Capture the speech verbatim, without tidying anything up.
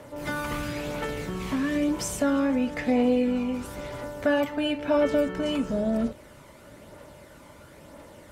I'm sorry, Chris, but we probably won't